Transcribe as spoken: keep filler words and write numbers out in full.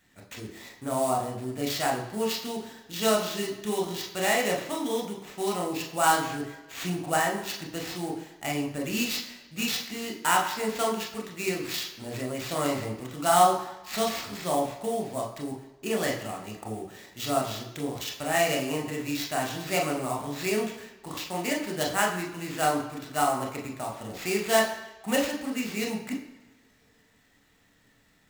Na hora de deixar o posto, Jorge Torres Pereira falou do que foram os quase cinco anos que passou em Paris. Diz que a abstenção dos portugueses nas eleições em Portugal só se resolve com o voto eletrónico. Jorge Torres Pereira, em entrevista a José Manuel Rosendo, correspondente da Rádio e Televisão de Portugal na capital francesa, começa por dizer que